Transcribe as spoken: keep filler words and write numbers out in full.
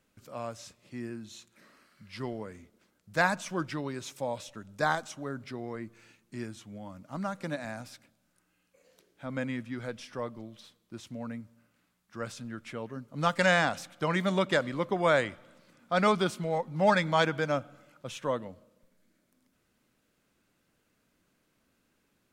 with us his joy. That's where joy is fostered. That's where joy is won. I'm not going to ask how many of you had struggles this morning dressing your children. I'm not going to ask. Don't even look at me. Look away. I know this mor- morning might have been a, a struggle.